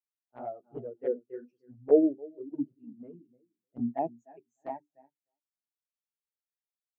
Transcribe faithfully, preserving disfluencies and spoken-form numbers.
Uh, you know, they're they're just molds waiting to be made, and that's exact